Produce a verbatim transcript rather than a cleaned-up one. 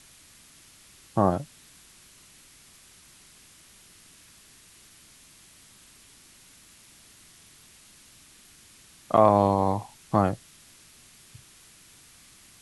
はい。ああ、はい。